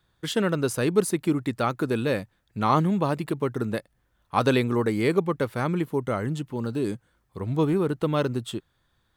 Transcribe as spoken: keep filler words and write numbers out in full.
வருஷம் நடந்த cyber security தாக்குதல்ல நானும் பாதிக்கப்பட்டிருந்தேன், அதுல எங்களோட ஏகப்பட்ட ஃபேமிலி போட்டோ அழிஞ்சு போனது ரொம்பவே வருத்தமா இருந்துச்சு.